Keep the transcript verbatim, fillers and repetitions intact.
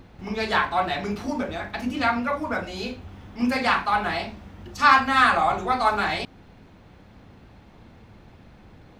มึงจะอยากตอนไหนมึงพูดแบบนี้อาทิตย์ที่แล้วมึงก็พูดแบบนี้มึงจะอยากตอนไหนชาติหน้าหรอหรือว่าตอนไหน